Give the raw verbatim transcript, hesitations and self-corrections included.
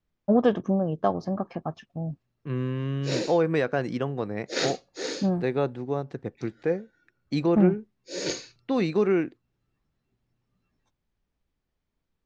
경우들도 분명히 있다고 생각해가지고. 음, 어, 그러면 약간 이런 거네. 어, 응, 내가 누구한테 베풀 때 응. 이거를 또 이거를